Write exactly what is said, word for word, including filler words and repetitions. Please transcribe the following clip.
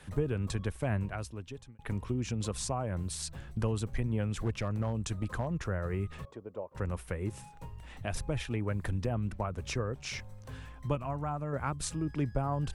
forbidden to defend as legitimate conclusions of science those opinions which are known to be contrary to the doctrine of faith, especially when condemned by the Church, but are rather absolutely bound